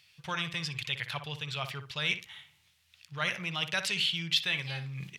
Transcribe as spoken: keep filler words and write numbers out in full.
reporting things and can take a couple of things off your plate, right? I mean, like, that's a huge thing. And then